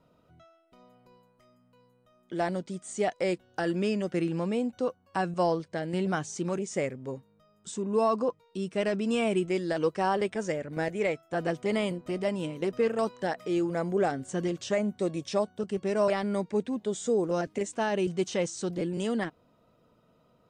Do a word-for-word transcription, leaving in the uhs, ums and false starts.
La notizia è, almeno per il momento, avvolta nel massimo riserbo. Sul luogo, i carabinieri della locale caserma diretta dal tenente Daniele Perrotta e un'ambulanza del centodiciotto che però hanno potuto solo attestare il decesso del neonato.